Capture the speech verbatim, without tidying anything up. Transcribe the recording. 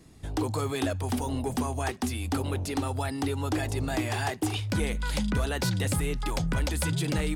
Kukorela pufongo fawati kumutima wande mukati my heart. Yeah, twala chita seto bantu sichuna